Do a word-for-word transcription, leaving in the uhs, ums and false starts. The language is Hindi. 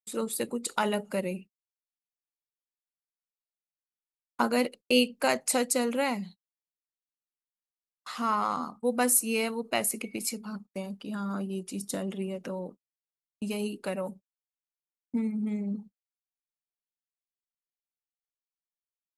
दूसरा उससे कुछ अलग करे। अगर एक का अच्छा चल रहा है, हाँ वो बस ये है, वो पैसे के पीछे भागते हैं कि हाँ ये चीज चल रही है तो यही करो। हम्म हम्म।